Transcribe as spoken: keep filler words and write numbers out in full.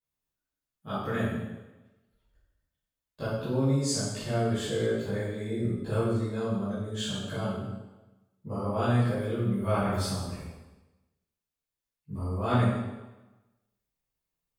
આપણે તત્વોની સંખ્યા વિશે થયેલી ઉદ્ધવજીના મનની શંકાનું ભગવાને કરેલું નિવારણ સાંભળ્યું. ભગવાને